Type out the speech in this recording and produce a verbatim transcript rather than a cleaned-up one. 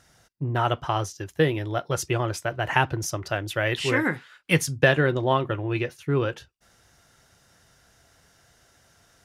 not a positive thing. And let, let's be honest, that that happens sometimes, right? Sure. Where it's better in the long run when we get through it